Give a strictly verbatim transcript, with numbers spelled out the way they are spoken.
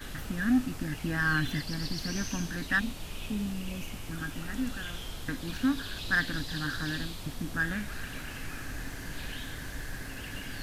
y que hacía, se hacía necesario completar un sistema maquinario y cada recurso para que los trabajadores municipales